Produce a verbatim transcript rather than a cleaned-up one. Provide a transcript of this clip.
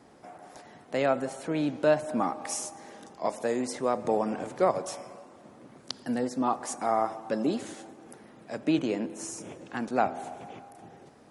They are the three birthmarks of those who are born of God. And those marks are belief, obedience, and love.